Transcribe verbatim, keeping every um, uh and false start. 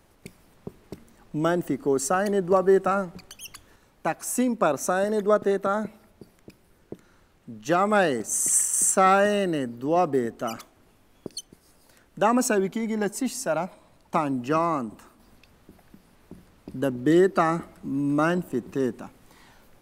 منفی کوساین دو بیتا تقسیم بر ساین دو تیتا جمع ساین دو بیتا دا مساوي کیږي له څه سره تانجانت د بیتا منفي تیتا